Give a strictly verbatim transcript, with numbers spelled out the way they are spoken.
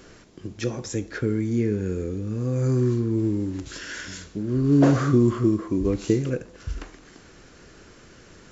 jobs and career !woo! !woo! okay let